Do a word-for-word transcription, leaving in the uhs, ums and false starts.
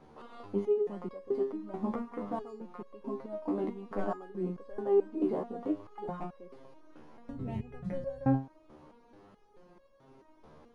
इसी के साथ इजाजत चाहती हूँ। मैं हूँ वक्त के साथ उम्मीद करती हूँ कि आपको मेरी ये करामत वीडियो पसंद आई होगी। इजाजत दें, अल्लाह हाफिज़। मैं हूँ डॉक्टर ज़हरा।